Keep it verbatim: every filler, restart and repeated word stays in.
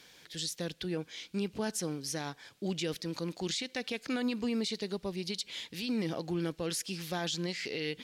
którzy startują, nie płacą za udział w tym konkursie, tak jak, no nie bójmy się tego powiedzieć, w innych ogólnopolskich, ważnych,